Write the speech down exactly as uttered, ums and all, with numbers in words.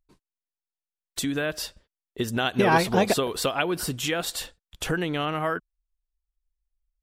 to that is not noticeable. Yeah, I, I got... So so I would suggest turning on hard